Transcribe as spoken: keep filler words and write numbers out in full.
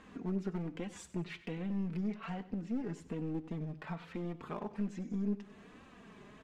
unseren Gästen stellen. Wie halten Sie es denn mit dem Kaffee? Brauchen Sie ihn?